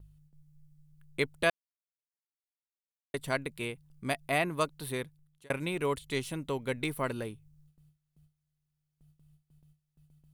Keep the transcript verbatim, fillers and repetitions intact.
ਇਪਟਾ ਛੱਡ ਕੇ ਮੈਂ ਐਨ ਵਕਤ ਸਿਰ ਚਰਨੀ ਰੋਡ ਸਟੇਸ਼ਨ ਤੋਂ ਗੱਡੀ ਫੜ ਲਈ.